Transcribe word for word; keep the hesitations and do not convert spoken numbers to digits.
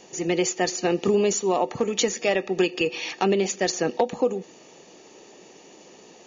mezi Ministerstvem průmyslu a obchodu České republiky a Ministerstvem obchodu.